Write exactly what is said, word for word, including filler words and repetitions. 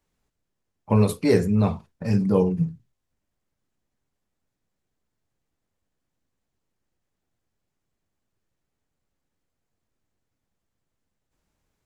Con los pies, no, el doble.